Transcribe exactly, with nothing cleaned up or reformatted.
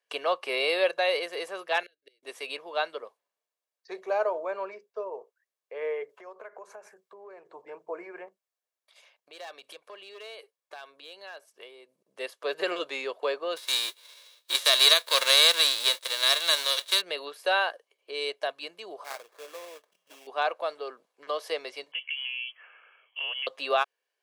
que no, que de verdad es, esas ganas de, de seguir jugándolo. Sí, claro, bueno, listo. Eh, ¿Qué otra cosa haces tú en tu tiempo libre? Mira, mi tiempo libre también, eh, después de los videojuegos y, y salir a correr y, y entrenar en las noches, me gusta eh, también dibujar. Suelo dibujar cuando, no sé, me siento motivado